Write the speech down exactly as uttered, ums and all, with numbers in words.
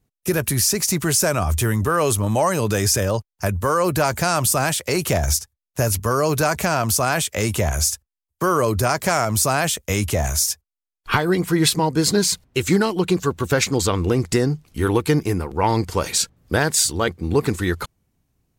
Get up to sixty percent off during Burrow's Memorial Day sale at burrow.com slash ACAST. That's burrow.com slash ACAST. burrow.com slash ACAST. Hiring for your small business? If you're not looking for professionals on LinkedIn, you're looking in the wrong place. That's like looking for your car.